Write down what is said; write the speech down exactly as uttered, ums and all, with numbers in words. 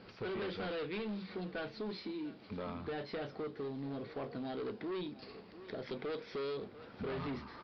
Pălmeșoare vin, sunt asus și da. De aceea scot un număr foarte mare de pui ca să pot să rezist.